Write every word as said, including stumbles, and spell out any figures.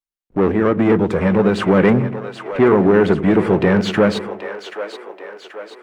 Will Hira be able to handle this wedding? Hira wears a beautiful dance dress.